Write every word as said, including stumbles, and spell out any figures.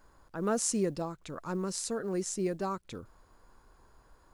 I must see a doctor. I must certainly see a doctor.